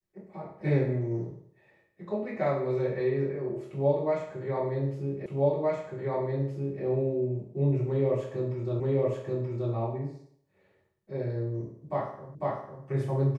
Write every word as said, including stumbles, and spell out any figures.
Epá, é, é complicado, mas é, é- é- o futebol eu acho que realmente, é, futebol eu acho que realmente é um, um dos maiores campos de, maiores campos de análise, eh, pá, pá, principalmente